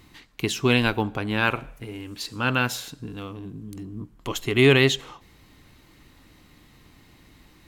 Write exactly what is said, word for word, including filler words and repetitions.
que suelen acompañar eh, semanas eh, posteriores